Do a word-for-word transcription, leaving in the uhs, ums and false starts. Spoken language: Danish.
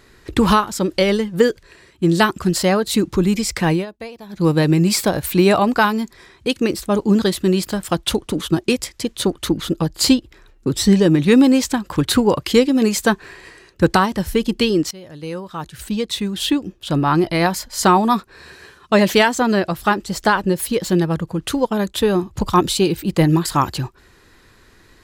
Du har, som alle ved, en lang konservativ politisk karriere bag dig. Du har været minister af flere omgange. Ikke mindst var du udenrigsminister fra to tusind og et til to tusind og ti. Du er tidligere miljøminister, kultur- og kirkeminister. Det var dig, der fik ideen til at lave Radio fireogtyve syv, som mange af os savner. Og i halvfjerdserne og frem til starten af firserne var du kulturredaktør og programchef i Danmarks Radio.